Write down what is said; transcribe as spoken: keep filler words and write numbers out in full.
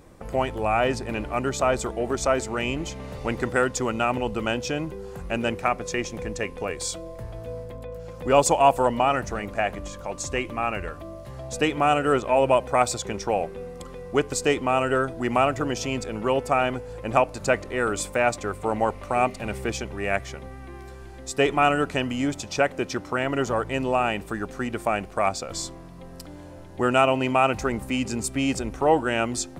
point lies in an undersized or oversized range when compared to a nominal dimension, and then compensation can take place. We also offer a monitoring package called State Monitor. State Monitor is all about process control. With the State Monitor, we monitor machines in real time and help detect errors faster for a more prompt and efficient reaction. State Monitor can be used to check that your parameters are in line for your predefined process. We're not only monitoring feeds and speeds and programs,